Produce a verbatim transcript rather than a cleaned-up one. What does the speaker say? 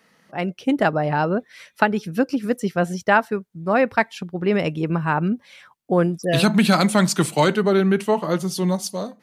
ein Kind dabei habe, fand ich wirklich witzig, was sich da für neue praktische Probleme ergeben haben. Und, äh, ich habe mich ja anfangs gefreut über den Mittwoch, als es so nass war.